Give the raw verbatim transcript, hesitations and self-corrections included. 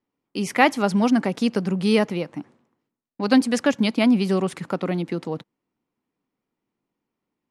и искать, возможно, какие-то другие ответы. Вот он тебе скажет: нет, я не видел русских, которые не пьют водку.